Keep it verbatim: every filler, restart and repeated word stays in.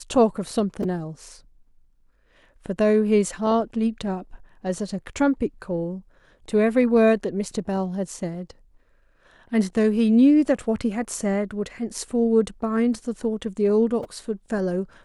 talk of something else. For though his heart leaped up as at a trumpet call to every word that Mister Bell had said, and though he knew that what he had said would henceforward bind the thought of the old Oxford fellow